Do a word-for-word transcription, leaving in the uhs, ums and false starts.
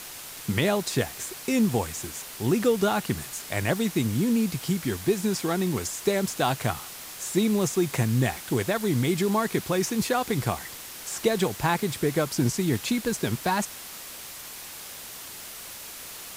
Mail checks, invoices, legal documents, and everything you need to keep your business running with Stamps dot com. Seamlessly connect with every major marketplace and shopping cart. Schedule package pickups and see your cheapest and fast